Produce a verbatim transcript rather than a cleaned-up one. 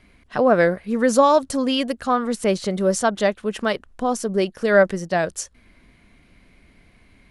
However, he resolved to lead the conversation to a subject which might possibly clear up his doubts.